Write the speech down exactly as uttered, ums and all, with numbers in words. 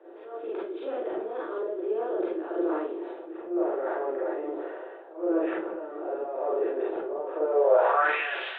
تشجيع الأبناء على زيارة الأربعين. بسم الله الرحمن الرحيم. أولا شكرا على هذه الاستضافة.